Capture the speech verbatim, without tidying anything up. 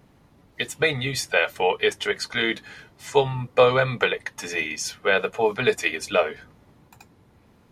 Its main use, therefore, is to exclude thromboembolic disease, where the probability is low.